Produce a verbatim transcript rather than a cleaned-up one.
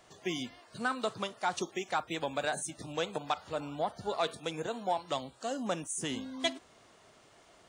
ពីថ្នាំដល់ធ្មេញការជុកពីការពារបំបត្តិស៊ីធ្មេញបំបត្តិក្លិនមាត់ធ្វើឲ្យធ្មេញរឹងមាំដងកើមិនស៊ី